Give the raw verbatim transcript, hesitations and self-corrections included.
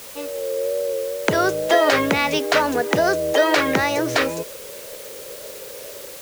Tú, tú, nadie como tú, tú, no hay un sucio.